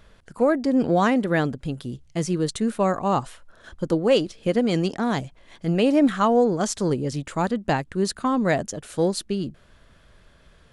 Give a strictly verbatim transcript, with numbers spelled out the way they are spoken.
The cord didn't wind around the pinky, as he was too far off, but the weight hit him in the eye and made him howl lustily as he trotted back to his comrades at full speed.